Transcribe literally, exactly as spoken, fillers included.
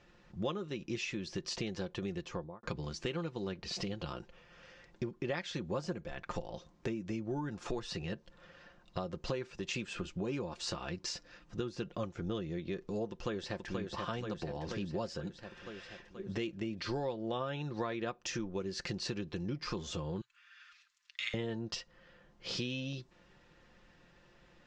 One of the issues that stands out to me that's remarkable is they don't have a leg to stand on. It, it actually wasn't a bad call. They they were enforcing it. Uh, the player for the Chiefs was way off sides. For those that are unfamiliar, you, all the players have to be behind the ball. He wasn't. They they draw a line right up to what is considered the neutral zone, and he